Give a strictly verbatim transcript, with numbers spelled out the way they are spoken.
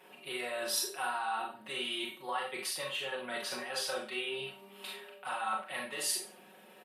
is uh, the life extension makes an S O D, uh, and this